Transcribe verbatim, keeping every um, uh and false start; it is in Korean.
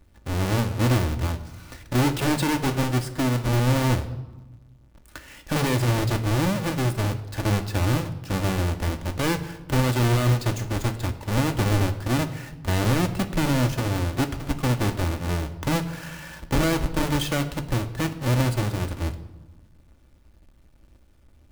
이 기관차를 보던 디스크를 보면요. 현대에서는 이제 뭐, 현대에서 자동차, 중공업단 포달, 동아전람, 제주고속 작품, 동물크림, 다양한 티피엠 모션들, 토픽컴 골드 오픈, 보나이프톤 도시락, 키펜텍, 일본 삼성 등등.